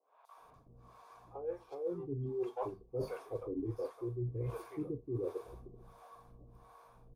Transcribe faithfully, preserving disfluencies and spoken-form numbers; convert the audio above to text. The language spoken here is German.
Allen Bemühungen zum Zweck hat der Leser viele Fehler bekommen.